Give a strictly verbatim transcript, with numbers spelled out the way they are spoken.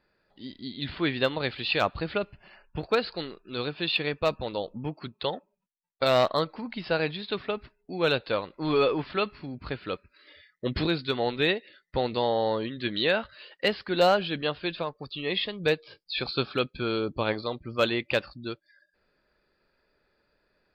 il, il faut évidemment réfléchir après flop. Pourquoi est-ce qu'on ne réfléchirait pas pendant beaucoup de temps à un coup qui s'arrête juste au flop ou à la turn, ou euh, au flop ou pré-flop? On pourrait se demander pendant une demi-heure, est-ce que là j'ai bien fait de faire un continuation bet sur ce flop, euh, par exemple valet quatre deux?